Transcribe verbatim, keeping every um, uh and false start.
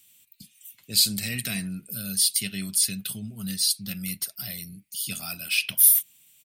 Es enthält ein äh, Stereozentrum und ist damit ein chiraler Stoff.